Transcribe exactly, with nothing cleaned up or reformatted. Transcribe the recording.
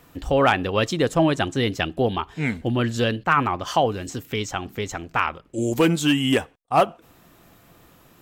偷懒的。我还记得创会长之前讲过嘛，嗯，我们人大脑的耗能是非常非常大的，五分之一啊啊！